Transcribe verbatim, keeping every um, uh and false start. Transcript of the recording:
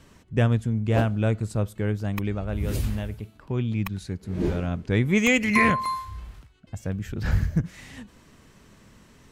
دمتون گرم. لایک و سابسکرایب، زنگوله بغل یادتون نره که کلی دوستتون دارم. تا ویدیو دیگه عصبی شد.